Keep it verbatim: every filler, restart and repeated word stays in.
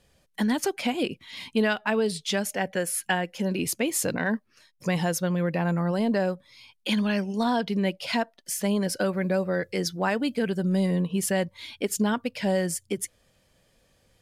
And that's okay. You know, I was just at this uh, Kennedy Space Center with my husband. We were down in Orlando. And what I loved, and they kept saying this over and over, is why we go to the moon. He said, it's not because it's